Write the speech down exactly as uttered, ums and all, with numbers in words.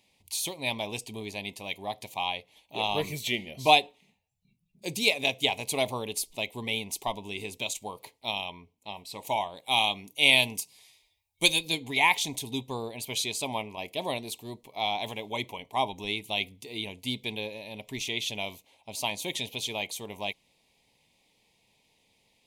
certainly on my list of movies I need to like rectify. Yeah, um, Brick is genius. But uh, yeah, that yeah, that's what I've heard. It's like remains probably his best work um, um, so far. Um, and but the, the reaction to Looper, and especially as someone like everyone in this group, uh, everyone at White Point probably like you know deep into an appreciation of of science fiction, especially like sort of like.